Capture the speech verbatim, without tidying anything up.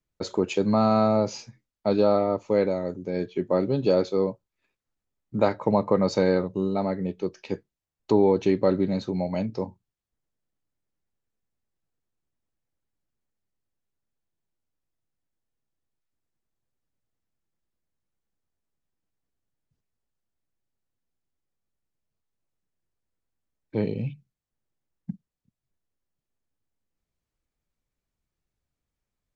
escuchen más allá afuera de J Balvin, ya eso da como a conocer la magnitud que tuvo J Balvin en su momento. Sí,